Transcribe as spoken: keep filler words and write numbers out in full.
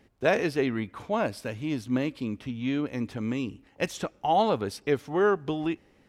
That is a request that he is making to you and to me. It's to all of us. If we're belie-